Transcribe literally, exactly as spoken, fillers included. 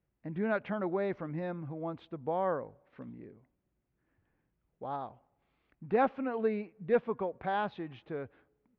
And do not turn away from him who wants to borrow from you. Wow. Definitely difficult passage to